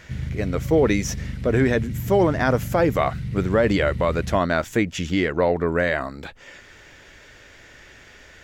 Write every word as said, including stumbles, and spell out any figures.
in the forties, but who had fallen out of favour with radio by the time our feature here rolled around.